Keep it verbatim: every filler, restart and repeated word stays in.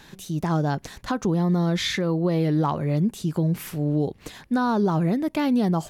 提到的，它主要呢是为老人提供服务。那老人的概念的